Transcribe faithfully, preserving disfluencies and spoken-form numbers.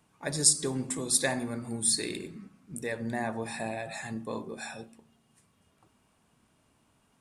I just don't trust anyone who say they've never had hamburger helper.